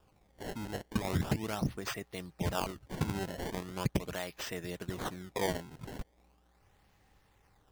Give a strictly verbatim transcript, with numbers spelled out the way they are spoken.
Si la clausura fuese temporal, luego no podrá exceder de cinco años.